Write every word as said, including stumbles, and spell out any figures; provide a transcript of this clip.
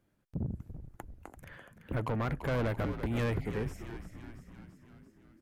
La comarca de la Campiña de Jerez